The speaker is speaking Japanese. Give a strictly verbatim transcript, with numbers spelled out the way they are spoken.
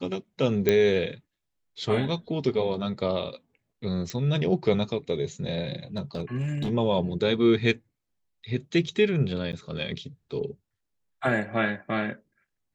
家だったんで、小はい。学校とかはなんか、うん、そんなに多くはなかったですね。なんか、うん。今はもうだいぶ減、減ってきてるんじゃないですかね、きっと。はいはいはい。